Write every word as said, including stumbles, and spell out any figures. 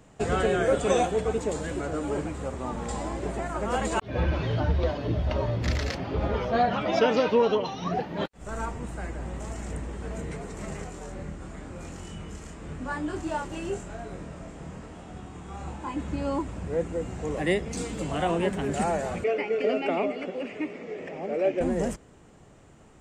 Sir sir थोड़ा थोड़ा sir आप उस साइड वन लुक या प्लीज थैंक यू। अरे तुम्हारा हो गया थैंक यू।